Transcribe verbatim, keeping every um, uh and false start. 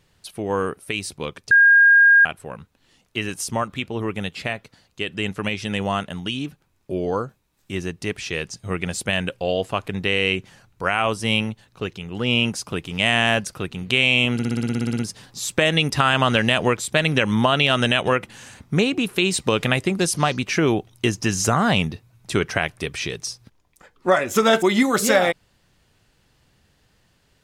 for Facebook platform? Is it smart people who are going to check, get the information they want, and leave? Or is it dipshits who are going to spend all fucking day browsing, clicking links, clicking ads, clicking games, spending time on their network, spending their money on the network? Maybe Facebook, and I think this might be true, is designed to attract dipshits. Right. So that's what you were saying. Yeah.